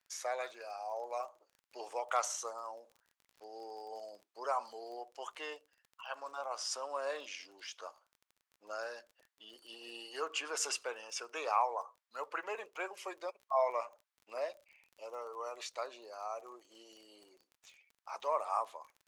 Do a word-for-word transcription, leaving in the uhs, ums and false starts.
sala de aula, por vocação, por, por amor, porque a remuneração é injusta, né? E, e eu tive essa experiência, eu dei aula. Meu primeiro emprego foi dando aula, né? Era, eu era estagiário e adorava,